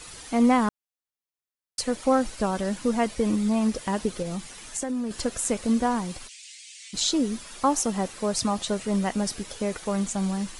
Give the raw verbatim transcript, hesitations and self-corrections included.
And now her fourth daughter, who had been named Abigail, suddenly took sick and died. She also had four small children that must be cared for in some way.